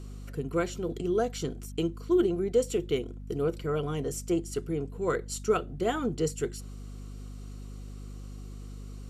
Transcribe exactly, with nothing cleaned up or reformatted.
congressional elections, including redistricting. The North Carolina State Supreme Court struck down districts